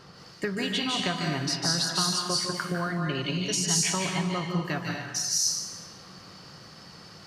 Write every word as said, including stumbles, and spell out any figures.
The regional governments are responsible for coordinating the central and local governments.